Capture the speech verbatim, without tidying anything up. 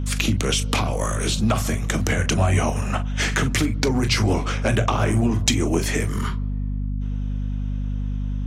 Keeper's power is nothing compared to my own. Complete the ritual, and I will deal with him.